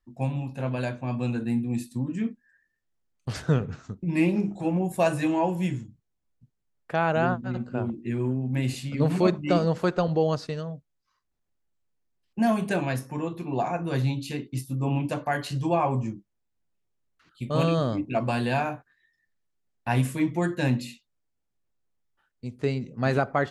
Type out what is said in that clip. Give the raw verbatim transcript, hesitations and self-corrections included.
como trabalhar com a banda dentro de um estúdio, nem como fazer um ao vivo. Caraca. Eu, eu mexi não uma foi vez... tão, não foi tão bom assim, não? Não, então, mas por outro lado, a gente estudou muito a parte do áudio. Que quando ah. eu fui trabalhar, aí foi importante. Entendi. Mas a parte